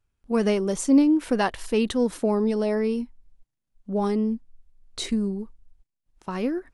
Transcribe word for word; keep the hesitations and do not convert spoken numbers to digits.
Were they listening for that fatal formulary? One, two, fire?